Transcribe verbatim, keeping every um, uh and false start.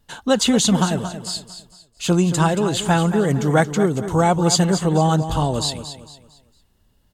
Let's hear some highlights. Shaleen Title is founder and director of the Parabola Center for Law and Policy.